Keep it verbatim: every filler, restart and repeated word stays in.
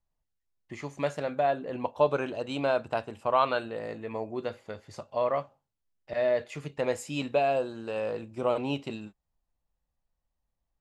تشوف مثلا بقى المقابر القديمة بتاعت الفراعنة اللي اللي موجودة في في سقارة. آه، تشوف التماثيل بقى ال- الجرانيت